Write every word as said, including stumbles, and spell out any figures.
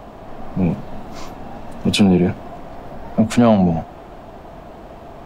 뭐 어쩐 일이야? 그냥 뭐